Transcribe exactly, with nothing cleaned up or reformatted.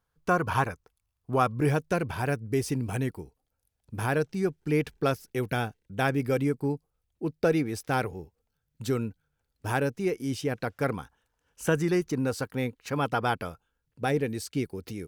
उत्तर भारत वा बृहत्तर भारत बेसिन भनेको भारतीय प्लेट प्लस एउटा दावी गरिएको उत्तरी विस्तार हो जुन भारतीय एसिया टक्करमा सजिलै चिन्न सक्ने क्षमताबाट बाहिर निस्किएको थियो।